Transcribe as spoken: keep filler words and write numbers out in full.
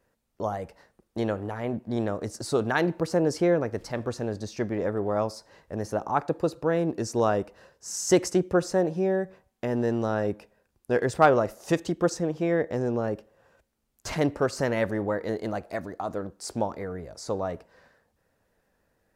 like, you know, nine, you know, it's so ninety percent is here, and like the ten percent is distributed everywhere else. And they said the octopus brain is like sixty percent here, and then like there's probably like fifty percent here, and then like ten percent everywhere in, in like every other small area. So like